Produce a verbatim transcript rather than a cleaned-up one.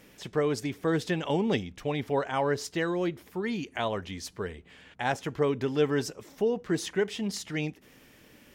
Astepro is the first and only twenty-four hour steroid-free allergy spray. Astepro delivers full prescription strength